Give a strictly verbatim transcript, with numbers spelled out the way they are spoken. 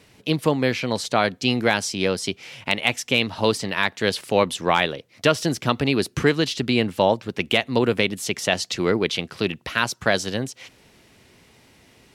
Infomercial star Dean Graziosi, and X Games host and actress Forbes Riley. Dustin's company was privileged to be involved with the Get Motivated Success Tour, which included past presidents